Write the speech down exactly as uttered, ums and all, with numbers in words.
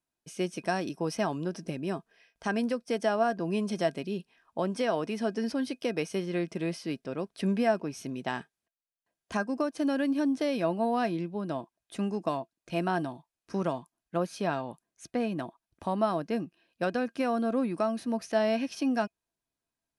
메시지가 이곳에 업로드되며 다민족 제자와 농인 제자들이 언제 어디서든 손쉽게 메시지를 들을 수 있도록 준비하고 있습니다. 다국어 채널은 현재 영어와 일본어, 중국어, 대만어, 불어, 러시아어, 스페인어, 버마어 등 여덟 개 언어로 유광수 목사의 핵심 강